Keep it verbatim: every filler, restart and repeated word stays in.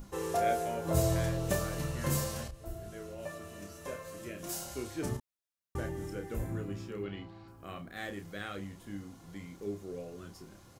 That also had body camera, and there were also some steps again. So it's just factors that don't really show any um, added value to the overall incident.